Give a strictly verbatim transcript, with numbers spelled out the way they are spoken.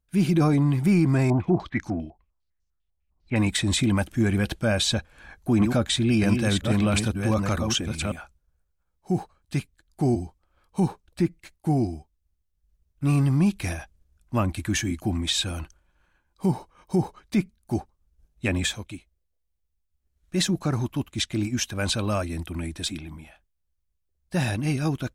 Vihdoin viimein huhtikuu. Jäniksen silmät pyörivät päässä kuin kaksi liian täyteen lastattua karusellia. Huhtikuu, huhtikuu. Niin mikä? Vanki kysyi kummissaan. Huh, huh, tikku, jänis hoki. Pesukarhu tutkiskeli ystävänsä laajentuneita silmiä. Tähän ei auta